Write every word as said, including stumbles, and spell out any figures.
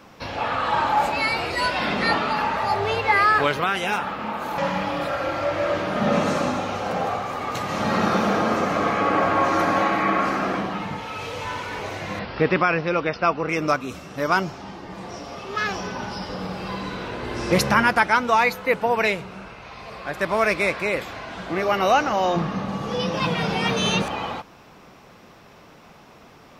Pues vaya. ¿Qué te parece lo que está ocurriendo aquí, Evan? Están atacando a este pobre. ¿A este pobre qué? ¿Qué es? ¿Un iguanodón o...?